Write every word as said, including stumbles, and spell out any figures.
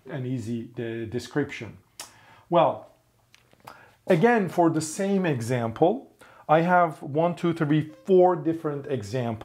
an easy de- description. Well, again, for the same example, I have one, two, three, four different examples.